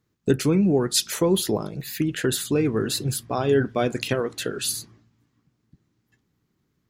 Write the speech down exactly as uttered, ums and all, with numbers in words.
The DreamWorks Trolls line features flavors inspired by the characters.